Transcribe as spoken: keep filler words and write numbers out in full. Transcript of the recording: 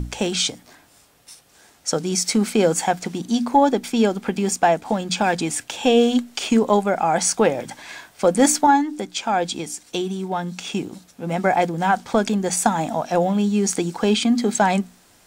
location. So these two fields have to be equal. The field produced by a point charge is K Q over R squared. For this one, the charge is eighty-one Q. Remember, I do not plug in the sign, or I only use the equation to find